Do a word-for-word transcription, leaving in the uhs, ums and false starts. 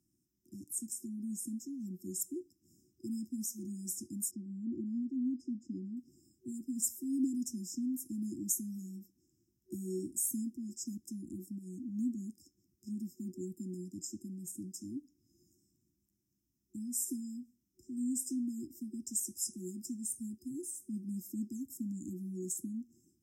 at six thirty Central on Facebook, and I post videos to Instagram, and I have a YouTube channel where I post free meditations, and I also have a sample chapter of my new book, Beautifully Broken, there that you can listen to. Also, please do not forget to subscribe to this podcast. Leave me feedback from wherever you're listening.